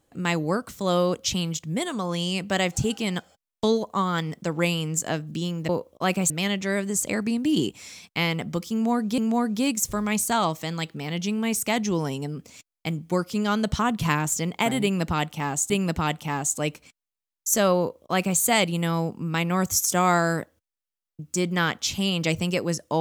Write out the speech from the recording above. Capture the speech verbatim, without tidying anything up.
my workflow changed minimally, but I've taken full on the reins of being the, like I said, manager of this Airbnb and booking more, getting more gigs for myself and like managing my scheduling and, and working on the podcast and editing right. the podcast, doing the podcast. Like, so like I said, you know, my North Star did not change. I think it was